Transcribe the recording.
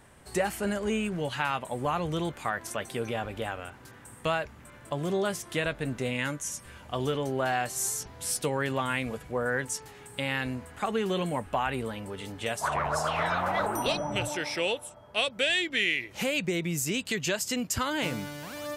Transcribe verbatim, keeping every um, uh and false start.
Definitely will have a lot of little parts like Yo Gabba Gabba, but a little less get up and dance, a little less storyline with words, and probably a little more body language and gestures. Look, Mister Schultz, a baby! Hey, baby Zeke, you're just in time.